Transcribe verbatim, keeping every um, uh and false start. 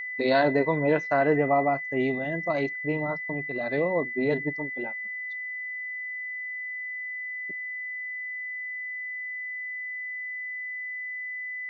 तो यार देखो, मेरे सारे जवाब आज सही हुए हैं, तो आइसक्रीम आज तुम खिला रहे हो और बियर भी तुम पिला रहे